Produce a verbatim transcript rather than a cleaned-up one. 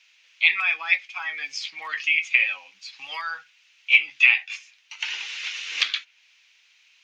in my lifetime is more detailed, more in-depth.